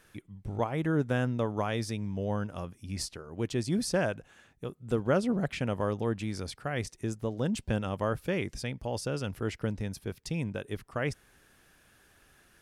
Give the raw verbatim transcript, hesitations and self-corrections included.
brighter than the rising morn of Easter, which, as you said, the resurrection of our Lord Jesus Christ is the linchpin of our faith. Saint Paul says in First Corinthians fifteen that if Christ